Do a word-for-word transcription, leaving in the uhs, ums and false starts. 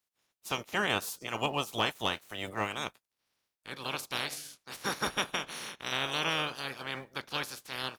So I'm curious, you know, what was life like for you growing up? I had a lot of space. and a lot of, I, I mean, the closest town